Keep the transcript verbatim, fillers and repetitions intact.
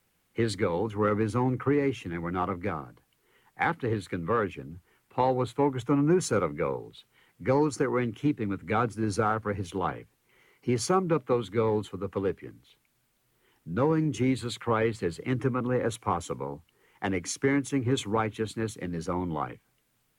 His goals were of his own creation and were not of God. After his conversion, Paul was focused on a new set of goals, goals that were in keeping with God's desire for his life. He summed up those goals for the Philippians. Knowing Jesus Christ as intimately as possible and experiencing his righteousness in his own life.